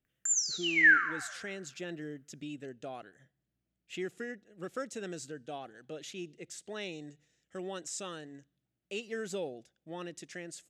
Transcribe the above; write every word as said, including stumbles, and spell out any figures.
who was transgendered to be their daughter. She referred, referred to them as their daughter, but she explained her once son, eight years old, wanted to trans,